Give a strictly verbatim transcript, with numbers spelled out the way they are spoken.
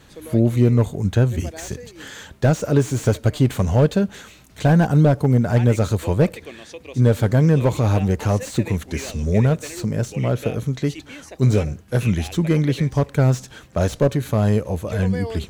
wo wir noch unterwegs sind. Das alles ist das Paket von heute. Kleine Anmerkung in eigener Sache vorweg. In der vergangenen Woche haben wir Karls Zukunft des Monats zum ersten Mal veröffentlicht, unseren öffentlich zugänglichen Podcast bei Spotify, auf allen üblichen